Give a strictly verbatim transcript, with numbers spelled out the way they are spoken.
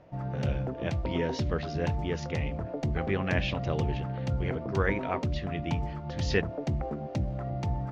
uh, F P S versus F P S game. We're going to be on national television. We have a great opportunity to sit